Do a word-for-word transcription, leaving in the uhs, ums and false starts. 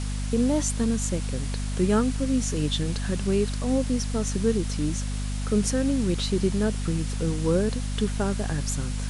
In less than a second, the young police agent had waived all these possibilities, concerning which he did not breathe a word to Father Absinthe.